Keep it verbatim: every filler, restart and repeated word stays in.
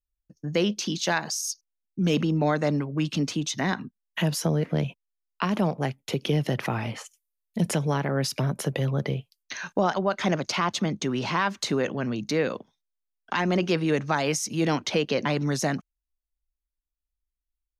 they teach us maybe more than we can teach them. Absolutely. I don't like to give advice. It's a lot of responsibility. Well, what kind of attachment do we have to it when we do? I'm going to give you advice. You don't take it. I'm resentful.